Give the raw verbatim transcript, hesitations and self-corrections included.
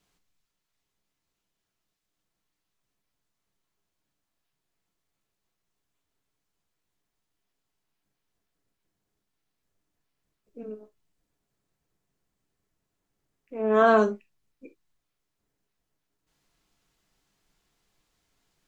Ừ. À,